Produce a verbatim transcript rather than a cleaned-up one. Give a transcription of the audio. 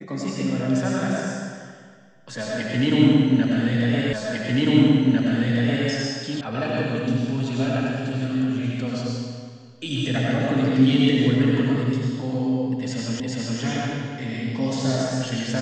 que consiste en organizar las, o sea, definir un, una plan de tareas, definir un, una plan de tareas, hablar con el equipo, llevar la gestión de los proyectos, interactuar con el cliente, volver con el equipo, desarrollar, desarrollar eh, cosas, realizar